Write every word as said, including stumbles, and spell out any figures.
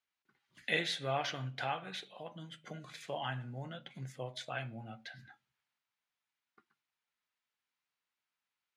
Es war schon Tagesordnungspunkt vor einem Monat und vor zwei Monaten.